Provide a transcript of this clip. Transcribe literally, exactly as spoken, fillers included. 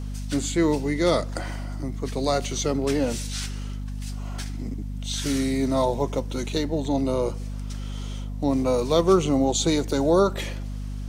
Let's see what we got. And put the latch assembly in. See, and I'll hook up the cables on the on the levers, and we'll see if they work.